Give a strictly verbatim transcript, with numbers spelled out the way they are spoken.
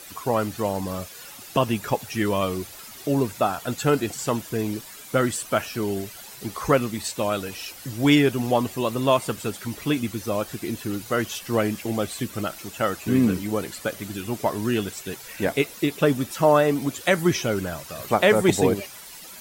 crime drama, buddy cop duo, all of that, and turned it into something very special, incredibly stylish, weird and wonderful. Like the last episode's completely bizarre. Took it into a very strange, almost supernatural territory mm. that you weren't expecting because it was all quite realistic. Yeah. It, it played with time, which every show now does. Flat every single. Boy.